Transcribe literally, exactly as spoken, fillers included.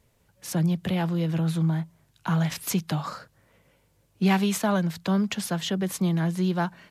sa neprejavuje v rozume, ale v citoch. Javí sa len v tom, čo sa všeobecne nazýva